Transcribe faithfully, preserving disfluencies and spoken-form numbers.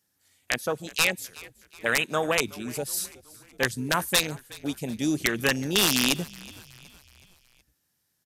And so he answered, there ain't no way, Jesus. There's nothing we can do here. The need